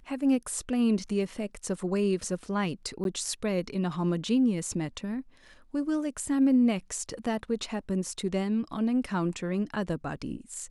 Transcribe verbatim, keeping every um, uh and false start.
Having explained the effects of waves of light which spread in a homogeneous matter, we will examine next that which happens to them on encountering other bodies.